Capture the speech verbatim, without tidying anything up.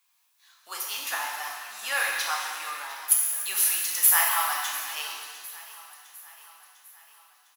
With InDriver, you're in charge of your rides. You're free to decide how much you pay,